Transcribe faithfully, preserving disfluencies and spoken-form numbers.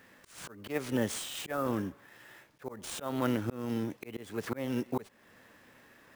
forgiveness shown towards someone whom it is within, with